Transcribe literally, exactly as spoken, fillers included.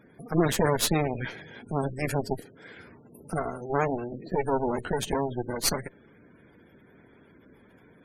I'm not sure I've seen a defensive uh, lineman take over like Chris Jones did that second.